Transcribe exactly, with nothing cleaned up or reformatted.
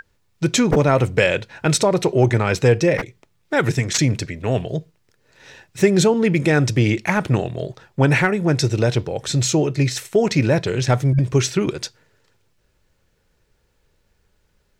The two got out of bed and started to organize their day. Everything seemed to be normal. Things only began to be abnormal when Harry went to the letterbox and saw at least forty letters having been pushed through it.